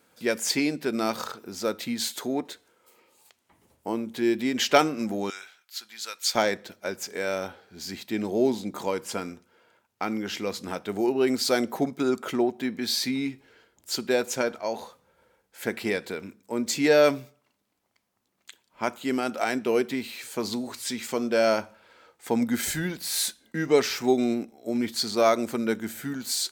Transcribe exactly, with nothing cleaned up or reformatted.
Jahrzehnte nach Saties Tod und äh, die entstanden wohl zu dieser Zeit, als er sich den Rosenkreuzern angeschlossen hatte, wo übrigens sein Kumpel Claude Debussy zu der Zeit auch verkehrte. Und hier hat jemand eindeutig versucht, sich von der, vom Gefühlsüberschwung, um nicht zu sagen von der Gefühlsübermacht